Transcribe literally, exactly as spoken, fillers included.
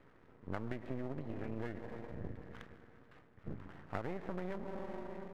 நம்பிக்கையோடு இருங்கள். அதே சமயம்